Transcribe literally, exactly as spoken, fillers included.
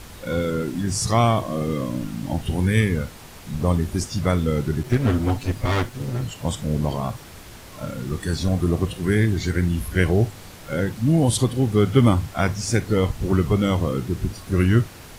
Euh, il sera euh, en tournée dans les festivals de l'été, ne le manquez pas. Je pense qu'on aura euh, l'occasion de le retrouver, Jérémy Frérot. Euh, nous, on se retrouve demain à dix-sept heures pour le bonheur de Petit Curieux.